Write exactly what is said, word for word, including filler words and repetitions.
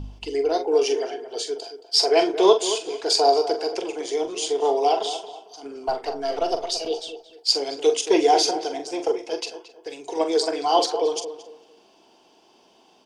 equilibrar ecològicament la ciutat. Sabem tots que s'ha detectat transmissions irregulars en mercat negre de parcel·les. Sabem tots que hi ha assentaments d'infrahabitatge. Tenim colònies d'animals que poden...